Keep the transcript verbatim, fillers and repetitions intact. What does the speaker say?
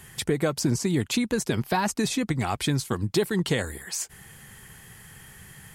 pickups and see your cheapest and fastest shipping options from different carriers.